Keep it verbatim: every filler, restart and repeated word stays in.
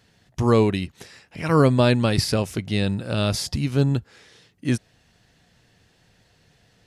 Brody. I got to remind myself again. Uh, Stephen is